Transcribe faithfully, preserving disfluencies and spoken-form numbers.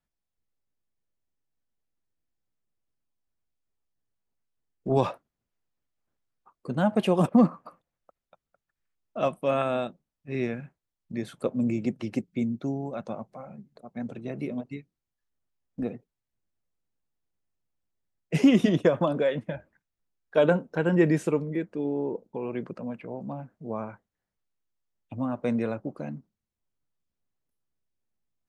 Wah, kenapa cowok kamu? Apa iya, dia suka menggigit-gigit pintu atau apa gitu. Apa yang terjadi sama dia? Enggak. Iya, makanya. Kadang kadang jadi serem gitu kalau ribut sama cowok mah. Wah, emang apa yang dia lakukan?